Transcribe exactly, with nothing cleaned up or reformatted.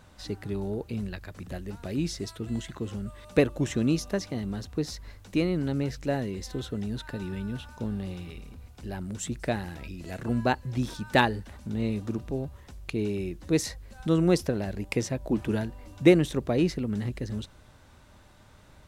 se creó en la capital del país. Estos músicos son percusionistas y además pues tienen una mezcla de estos sonidos caribeños con eh, la música y la rumba digital. Un eh, grupo que pues nos muestra la riqueza cultural de nuestro país, el homenaje que hacemos